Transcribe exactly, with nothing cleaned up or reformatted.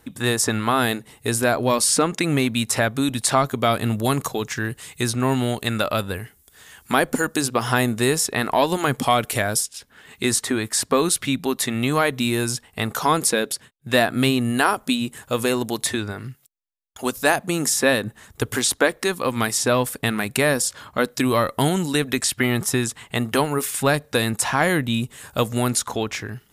Keep this in mind is that while something may be taboo to talk about in one culture, is normal in the other. My purpose behind this and all of my podcasts is to expose people to new ideas and concepts that may not be available to them. With that being said, the perspective of myself and my guests are through our own lived experiences and don't reflect the entirety of one's culture.